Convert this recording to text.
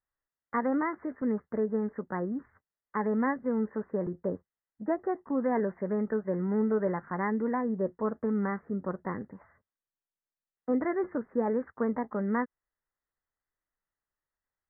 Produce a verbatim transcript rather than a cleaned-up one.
Además es una estrella en su país, además de un socialité, ya que acude a los eventos del mundo de la farándula y deporte más importantes. En redes sociales cuenta con más